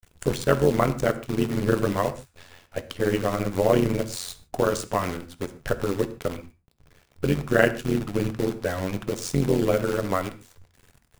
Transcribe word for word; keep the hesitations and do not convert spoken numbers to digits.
For several months after leaving Rivermouth, I carried on a voluminous correspondence with Pepper Whitcomb, but it gradually dwindled down to a single letter a month,